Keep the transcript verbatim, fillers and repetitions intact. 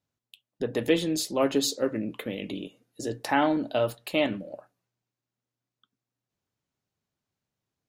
The division's largest urban community is the town of Canmore.